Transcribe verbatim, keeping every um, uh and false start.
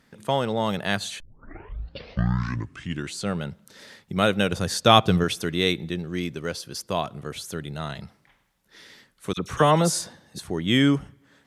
Following along in Ask Peter's sermon, you might have noticed I stopped in verse thirty-eight and didn't read the rest of his thought in verse thirty-nine. For the promise is for you